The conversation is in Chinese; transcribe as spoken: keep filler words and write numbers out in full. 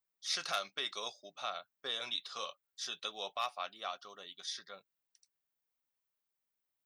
施坦贝格湖畔贝恩里特是德国巴伐利亚州的一个市镇。